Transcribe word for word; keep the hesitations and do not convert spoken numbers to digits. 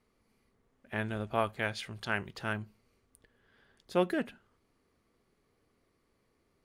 and another podcast from time to time. It's all good.